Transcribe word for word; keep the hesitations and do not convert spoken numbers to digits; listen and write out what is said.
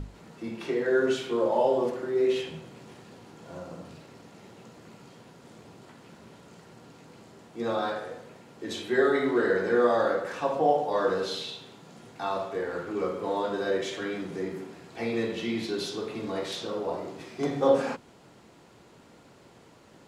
He cares for all of creation. Um, you know, I, it's very rare. There are a couple artists out there who have gone to that extreme. They've painted Jesus looking like Snow White. You know.